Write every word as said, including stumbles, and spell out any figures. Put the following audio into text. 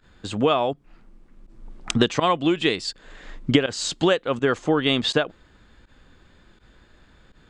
as well. The Toronto Blue Jays get a split of their four-game set.